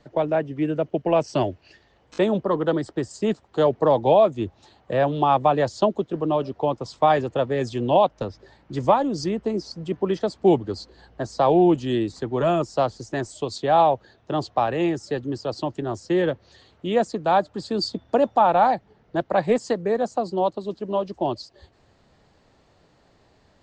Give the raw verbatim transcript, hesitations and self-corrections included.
a qualidade de vida da população. Tem um programa específico, que é o PROGOV, é uma avaliação que o Tribunal de Contas faz através de notas de vários itens de políticas públicas, né? Saúde, segurança, assistência social, transparência, administração financeira, e as cidades precisam se preparar, né, para receber essas notas do Tribunal de Contas.